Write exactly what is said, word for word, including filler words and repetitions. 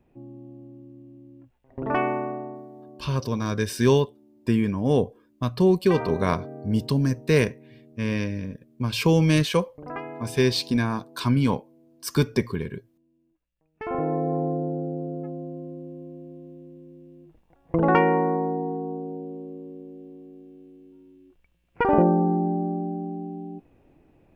パートナーですよっていうのを、まあ、東京都が認めて、えーまあ、証明書、まあ、正式な紙を作ってくれる。